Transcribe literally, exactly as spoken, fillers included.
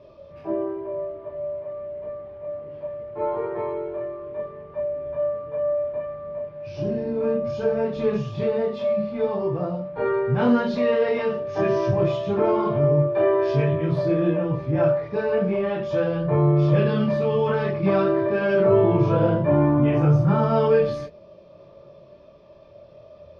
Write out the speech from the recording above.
Żyły przecież dzieci Hioba na nadzieję w przyszłość rodu. Siedmiu synów jak te miecze, siedem córek jak te róże, nie zaznały w